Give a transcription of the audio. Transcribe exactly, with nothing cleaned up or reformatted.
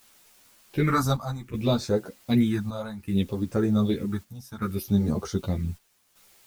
"Tym razem ani Podlasiak, ani Jednoręki nie powitali nowej obietnicy radosnymi okrzykami."